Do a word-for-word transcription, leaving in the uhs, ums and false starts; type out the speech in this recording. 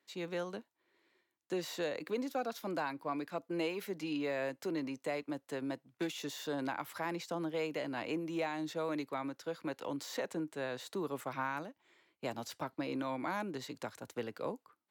zeer wilde. Dus uh, ik weet niet waar dat vandaan kwam. Ik had neven die uh, toen in die tijd met, uh, met busjes uh, naar Afghanistan reden en naar India en zo. En die kwamen terug met ontzettend uh, stoere verhalen. Ja, dat sprak me enorm aan, dus ik dacht, dat wil ik ook.